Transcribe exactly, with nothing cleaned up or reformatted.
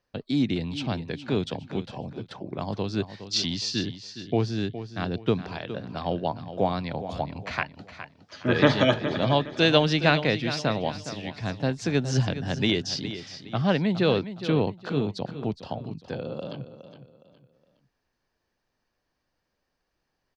一连串的各种不同的图，然后都是骑士或是拿着盾牌人，然后往蝸牛狂砍的一些图，然后这些东西大家可以去上网自己去看，但这个是很很猎奇，然后它里面就有就有各种不同的。